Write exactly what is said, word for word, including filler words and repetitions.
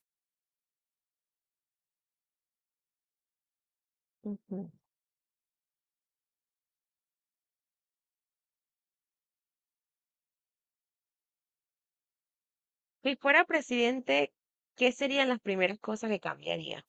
Ujú. Si fuera presidente, ¿qué serían las primeras cosas que cambiaría?